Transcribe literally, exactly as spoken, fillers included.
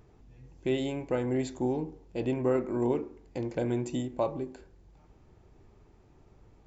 Peiying Primary School Edinburgh Road and Clementi Public